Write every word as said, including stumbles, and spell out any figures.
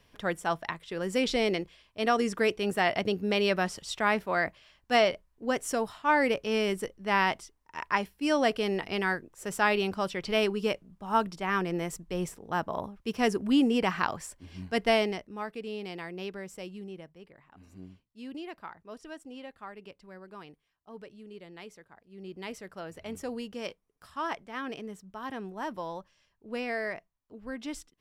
towards self-actualization and, and all these great things that I think many of us strive for. But what's so hard is that I feel like in, in our society and culture today, we get bogged down in this base level because we need a house. Mm-hmm. But then marketing and our neighbors say, you need a bigger house. Mm-hmm. You need a car. Most of us need a car to get to where we're going. Oh, but you need a nicer car. You need nicer clothes. Mm-hmm. And so we get caught down in this bottom level where we're just